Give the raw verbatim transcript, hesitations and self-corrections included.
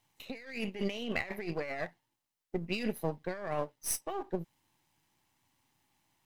carried the name everywhere. The beautiful girl spoke of